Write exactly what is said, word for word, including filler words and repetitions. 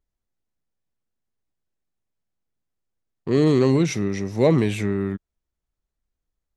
Hum, non, oui, je, je vois, mais je